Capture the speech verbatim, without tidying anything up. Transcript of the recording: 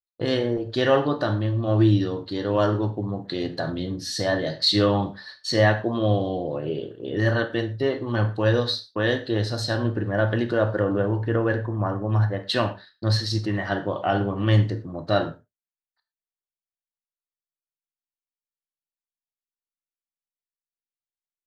Eh, quiero algo también movido, quiero algo como que también sea de acción, sea como eh, eh, de repente me puedo, puede que esa sea mi primera película, pero luego quiero ver como algo más de acción. No sé si tienes algo, algo en mente como tal.